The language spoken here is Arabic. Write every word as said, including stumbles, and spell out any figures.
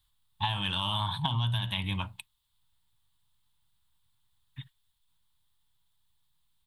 حاول اه عامة هتعجبك.